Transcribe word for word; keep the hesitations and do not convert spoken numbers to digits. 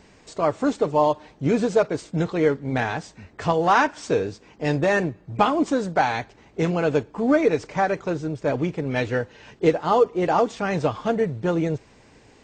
star, first of all, uses up its nuclear mass, collapses, and then bounces back in one of the greatest cataclysms that we can measure. It, out, it outshines one hundred billion